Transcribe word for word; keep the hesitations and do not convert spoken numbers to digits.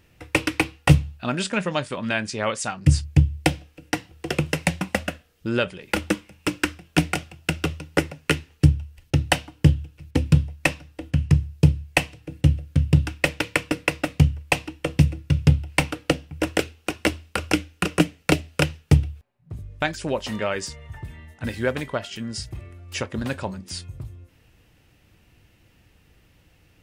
And I'm just going to throw my foot on there and see how it sounds. Lovely. Thanks for watching, guys. And if you have any questions, chuck them in the comments.